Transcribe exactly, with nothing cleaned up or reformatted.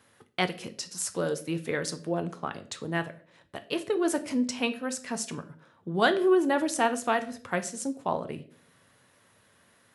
etiquette to disclose the affairs of one client to another. But if there was a cantankerous customer, one who was never satisfied with prices and quality,